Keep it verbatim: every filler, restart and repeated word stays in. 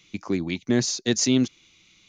weekly weakness, it seems.